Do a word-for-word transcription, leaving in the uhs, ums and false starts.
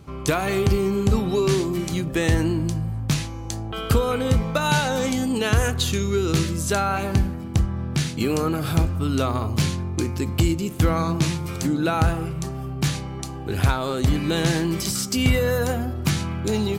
Died in the world you've been, cornered by your natural desire. You wanna hop along with the giddy throng through life, but how will you learn to steer when you